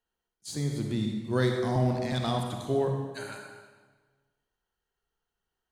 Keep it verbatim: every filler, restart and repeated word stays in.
Seems to be great on and off the court.